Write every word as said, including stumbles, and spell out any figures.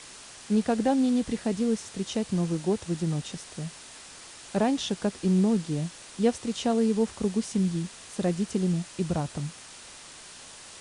Никогда мне не приходилось встречать Новый год в одиночестве. Раньше, как и многие, я встречала его в кругу семьи, с родителями и братом.